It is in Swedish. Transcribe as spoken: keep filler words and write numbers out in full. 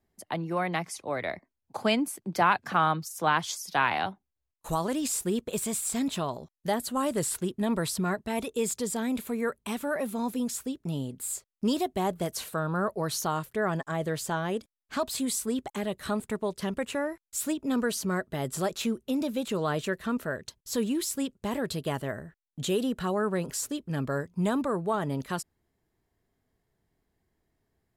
on your next order. Quince.com slash style. Quality sleep is essential. That's why the Sleep Number Smart Bed is designed for your ever-evolving sleep needs. Need a bed that's firmer or softer on either side? Helps you sleep at a comfortable temperature? Sleep Number Smart Beds let you individualize your comfort, so you sleep better together. J D Power ranks Sleep Number number one in custom.